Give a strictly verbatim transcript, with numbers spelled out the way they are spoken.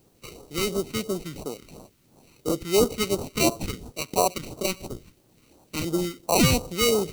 Laser frequency source, which works with a structure, a topic structure. And the R F wave